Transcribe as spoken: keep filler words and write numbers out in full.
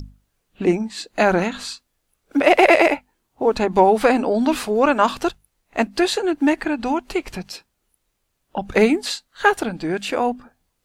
Links en rechts. Mee, hoort hij boven en onder, voor en achter, en tussen het mekkeren door tikt het. Opeens gaat er een deurtje open.